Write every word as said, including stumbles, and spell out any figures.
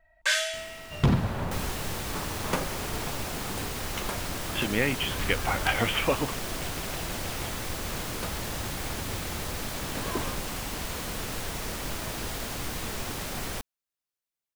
It took me ages to get back there as well.